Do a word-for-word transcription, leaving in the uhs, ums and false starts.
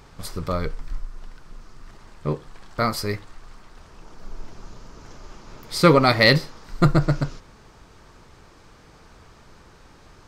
What's the boat? Oh, bouncy. Still got no head.